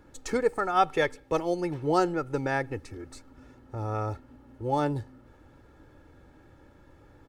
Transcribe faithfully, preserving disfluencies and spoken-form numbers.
It's two different objects, but only one of the magnitudes. Uh, one